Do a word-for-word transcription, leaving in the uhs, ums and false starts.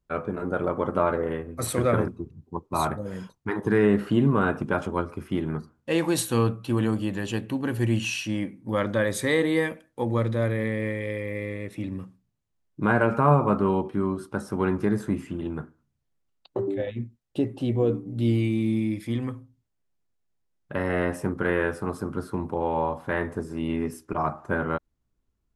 la pena andarla a guardare Assolutamente, effettivamente può fare. assolutamente. Mentre film, eh, ti piace qualche film? E io questo ti volevo chiedere, cioè tu preferisci guardare serie o guardare film? Ma in realtà vado più spesso e volentieri sui film. Ok. Che tipo di film? È sempre- sono sempre su un po' fantasy, splatter.